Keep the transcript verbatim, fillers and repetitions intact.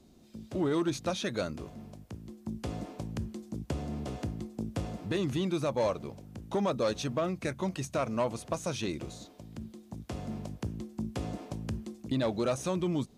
O euro está chegando. Bem-vindos a bordo. Como a Deutsche Bahn quer conquistar novos passageiros. Inauguração do Museu.